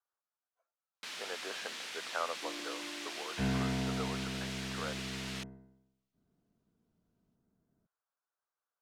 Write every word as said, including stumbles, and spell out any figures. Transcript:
In addition to the town of Lungdo, the wars improved the village of Ningxi Dread.